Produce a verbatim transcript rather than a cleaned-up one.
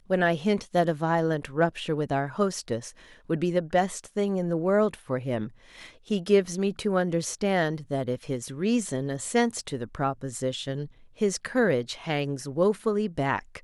when I hint that a violent rupture with our hostess would be the best thing in the world for him, he gives me to understand that if his reason assents to the proposition, his courage hangs woefully back.